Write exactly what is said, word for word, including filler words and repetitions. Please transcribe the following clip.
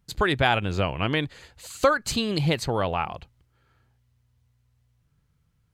is pretty bad on his own. I mean, thirteen hits were allowed.